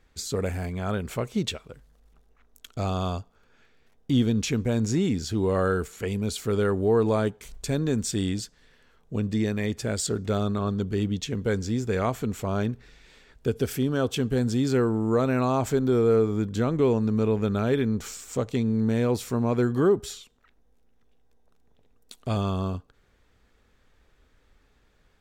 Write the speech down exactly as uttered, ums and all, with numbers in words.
sort of hang out and fuck each other. Uh, even chimpanzees, who are famous for their warlike tendencies, when D N A tests are done on the baby chimpanzees, they often find that the female chimpanzees are running off into the, the jungle in the middle of the night and fucking males from other groups. Uh,